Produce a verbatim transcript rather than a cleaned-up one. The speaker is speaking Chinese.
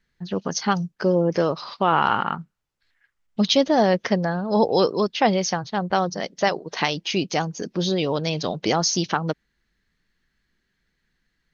如果唱歌的话，我觉得可能我我我突然间想象到在在舞台剧这样子，不是有那种比较西方的